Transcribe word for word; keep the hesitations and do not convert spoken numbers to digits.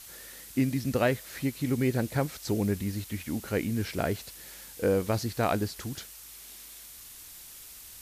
in diesen drei, vier Kilometern Kampfzone, die sich durch die Ukraine schleicht, äh, was sich da alles tut.